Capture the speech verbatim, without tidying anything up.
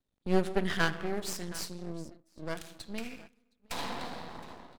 You have been happier since you left me?